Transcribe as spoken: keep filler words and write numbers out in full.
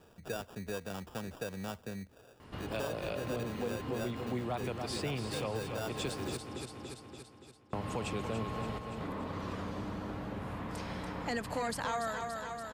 Jackson dead down twenty-seven nothing. Uh, when, when we, we wrapped up the scene, so it's just, it's just, it's just, it's just, it's just an unfortunate thing. And of course, our, our